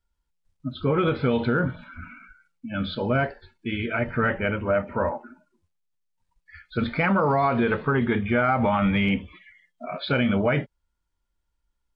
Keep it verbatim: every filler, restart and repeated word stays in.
Let's go to the filter and select the iCorrect Edit Lab Pro. Since Camera Raw did a pretty good job on the uh, setting the white